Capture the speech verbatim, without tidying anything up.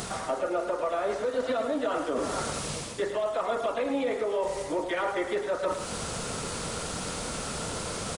असर नसब बड़ा है, इस वजह से हम नहीं जानते हो। इस बात का हमें पता ही नहीं है कि वो वो क्या थे, किस नसब